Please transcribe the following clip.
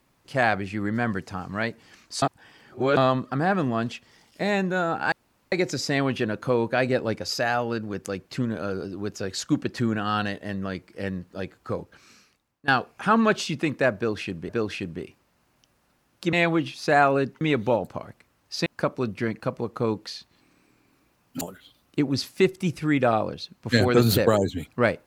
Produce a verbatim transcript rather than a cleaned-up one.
cab, as you remember, Tom, right? So um, I'm having lunch, and uh, I, I get a sandwich and a Coke. I get like a salad with like tuna, uh, with like scoop of tuna on it, and like and like a Coke. Now, how much do you think that bill should be? Bill should be. Give me a sandwich, salad, give me a ballpark. Same couple of drink, couple of Cokes. It was fifty-three dollars before yeah, the tip. Doesn't surprise me. Right.